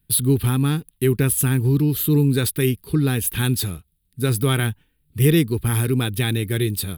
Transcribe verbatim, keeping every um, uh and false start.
यस गुफामा एउटा साँघुरो सुरुङ जस्तै खुल्ला स्थान छ जसद्वारा धेरै गुफाहरूमा जाने गरिन्छ।